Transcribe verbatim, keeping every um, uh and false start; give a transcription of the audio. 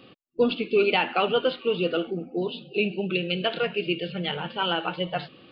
Constituirà causa d'exclusió del concurs l'incompliment dels requisits assenyalats en la base tercera.